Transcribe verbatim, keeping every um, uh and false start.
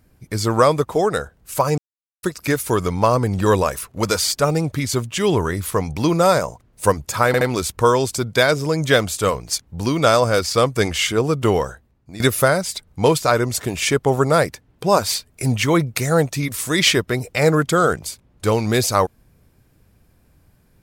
is around the corner. Find the perfect gift for the mom in your life with a stunning piece of jewelry from Blue Nile. From timeless pearls to dazzling gemstones, Blue Nile has something she'll adore. Need it fast? Most items can ship overnight. Plus, enjoy guaranteed free shipping and returns. Don't miss our